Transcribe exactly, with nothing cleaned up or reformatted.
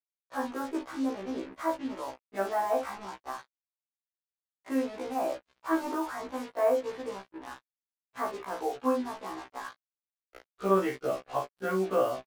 전조시 판례들이 사진으로 명나라에 다녀왔다. 그 이듬해 황해도 관청사에 제수되었으나 자직하고 부임하지 않았다. 그러니까 박재우가